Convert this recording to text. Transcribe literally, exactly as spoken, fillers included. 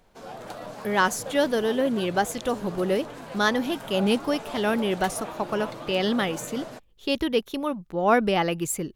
ৰাষ্ট্ৰীয় দললৈ নিৰ্বাচিত হ'বলৈ মানুহে কেনেকৈ খেলৰ নিৰ্বাচকসকলক তেল মাৰিছিল সেইটো দেখি মোৰ বৰ বেয়া লাগিছিল